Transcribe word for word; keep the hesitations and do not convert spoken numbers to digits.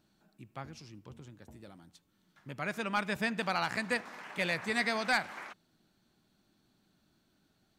y pague sus impuestos en Castilla-La Mancha. Me parece lo más decente para la gente que les tiene que votar.